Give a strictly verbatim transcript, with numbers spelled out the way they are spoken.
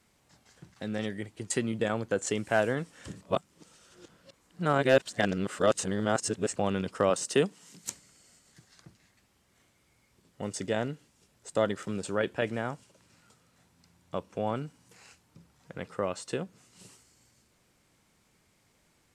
and then you're going to continue down with that same pattern. But now I got kind of in the front, and you're masted with one and across two. Once again, starting from this right peg now, up one and across two.